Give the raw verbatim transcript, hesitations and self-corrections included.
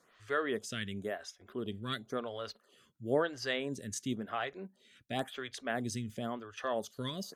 very exciting guests, including rock journalist Warren Zanes and Stephen Hayden, Backstreet Magazine founder Charles Cross,